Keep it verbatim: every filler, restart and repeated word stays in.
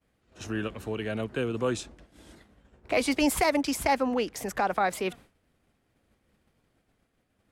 Just really looking forward to getting out there with the boys. Okay, so it's been seventy-seven weeks since Cardiff R F C have